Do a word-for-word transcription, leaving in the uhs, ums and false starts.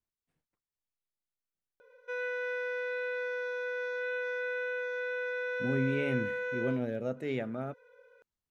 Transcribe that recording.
Muy bien. Y bueno, de verdad te llamaba